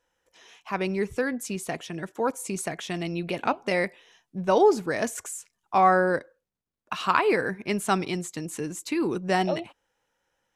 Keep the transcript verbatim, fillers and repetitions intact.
Having your third C-section or fourth C-section and you get up there, those risks are higher in some instances too than oh.